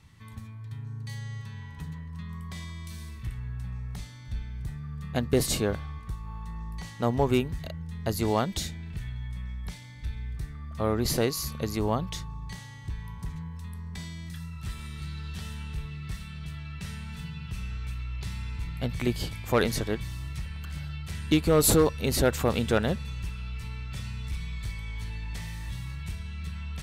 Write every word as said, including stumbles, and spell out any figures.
and paste here. Now moving as you want or resize as you want. And click for inserted. You can also insert from internet.